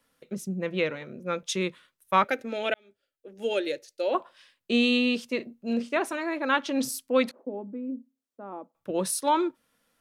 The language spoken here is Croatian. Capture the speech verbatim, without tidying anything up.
Mislim, ne vjerujem. Znači, fakat moram voljeti to. I htjela sam na neki način spojiti hobi sa poslom.